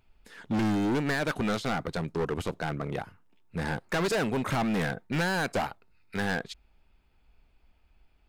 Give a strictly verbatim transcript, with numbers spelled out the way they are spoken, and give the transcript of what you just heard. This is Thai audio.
หรือแม้แต่คุณลักษณะประจำตัวหรือประสบการณ์บางอย่างนะฮะการวิจัยของคุณครัมเนี่ยน่าจะนะฮะ